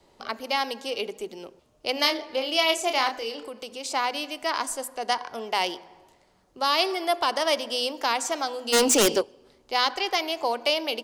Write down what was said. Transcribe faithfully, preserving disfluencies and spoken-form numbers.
അഭിരാമിക്ക് എടുത്തിരുന്നു. എന്നാൽ വെള്ളിയാഴ്ച രാത്രിയിൽ കുട്ടിക്ക് ശാരീരിക അസ്വസ്ഥത ഉണ്ടായി. വായിൽ നിന്ന് പത വരികയും കാഴ്ച മങ്ങുകയും ചെയ്തു. രാത്രി തന്നെ കോട്ടയം മെഡിക്കൽ